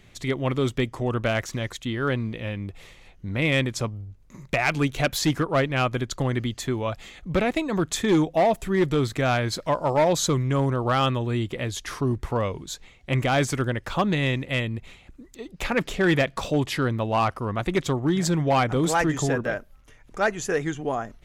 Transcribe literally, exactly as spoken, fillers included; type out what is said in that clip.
to get one of those big quarterbacks next year, and and man, it's a badly kept secret right now that it's going to be Tua. But I think number two, all three of those guys are, are also known around the league as true pros and guys that are going to come in and kind of carry that culture in the locker room. I think it's a reason why those I'm glad three quarterbacks. I'm glad you said that. Here's why.